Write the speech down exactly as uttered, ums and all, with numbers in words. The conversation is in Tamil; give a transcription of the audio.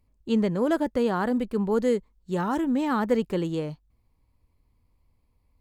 இந்த நூலகத்தை ஆரம்பிக்கும்போது யாருமே ஆதரிக்கலையே.